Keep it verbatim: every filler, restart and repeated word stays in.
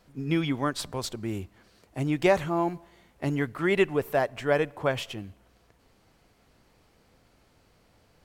knew you weren't supposed to be. And you get home and you're greeted with that dreaded question.